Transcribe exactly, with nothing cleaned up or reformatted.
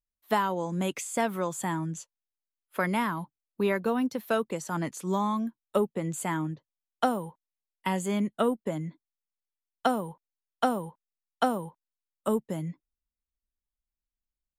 vowel makes several sounds. For now, we are going to focus on its long, open sound, O, as in open. O, O, O, open.